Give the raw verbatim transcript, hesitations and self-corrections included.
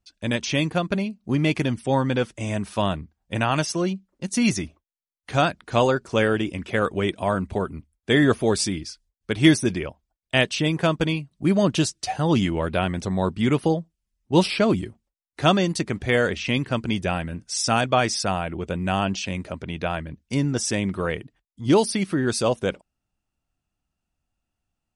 And at Shane Company, we make it informative and fun. And honestly, it's easy. Cut, color, clarity, and carat weight are important. They're your four C's. But here's the deal. At Shane Company, we won't just tell you our diamonds are more beautiful. We'll show you. Come in to compare a Shane Company diamond side by side with a non-Shane Company diamond in the same grade. You'll see for yourself that